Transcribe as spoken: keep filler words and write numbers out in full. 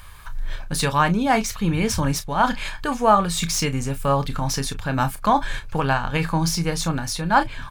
M. Rouhani a exprimé son espoir de voir le succès des efforts du Conseil suprême afghan pour la réconciliation nationale